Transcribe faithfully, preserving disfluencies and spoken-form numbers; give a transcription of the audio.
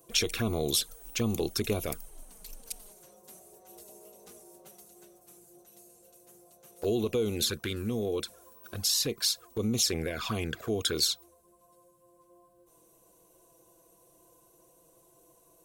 camels, jumbled together. All the bones had been gnawed, and six were missing their hind quarters.